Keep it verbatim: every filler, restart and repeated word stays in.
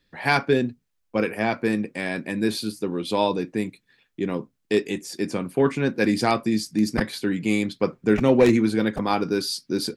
happened, but it happened, and and this is the result. I think, you know, it, it's it's unfortunate that he's out these these next three games, but there's no way he was going to come out of this this